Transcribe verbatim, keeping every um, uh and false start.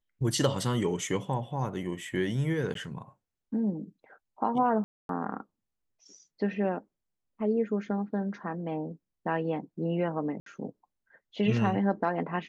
我记得好像有学画画的，有学音乐的，是吗？嗯，画画的话，就是它艺术生分传媒、表演、音乐和美术。其实传媒嗯和表演它是